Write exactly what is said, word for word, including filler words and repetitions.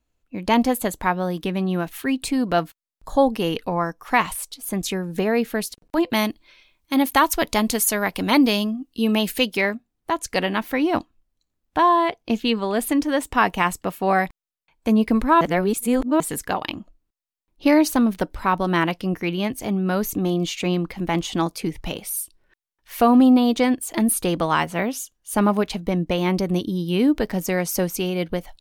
Your dentist has probably given you a free tube of Colgate or Crest since your very first appointment, and if that's what dentists are recommending, you may figure that's good enough for you. But if you've listened to this podcast before, then you can probably see where this is going. Here are some of the problematic ingredients in most mainstream conventional toothpastes. Foaming agents and stabilizers, some of which have been banned in the E U because they're associated with